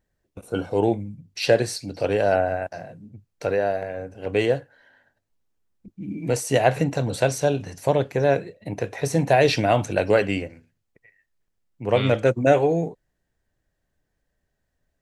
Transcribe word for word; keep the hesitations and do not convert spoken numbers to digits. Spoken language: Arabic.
في الحروب شرس بطريقة بطريقة غبية. بس عارف انت المسلسل تتفرج كده، انت تحس انت عايش معاهم في الاجواء دي يعني. براجنر امم ده دماغه.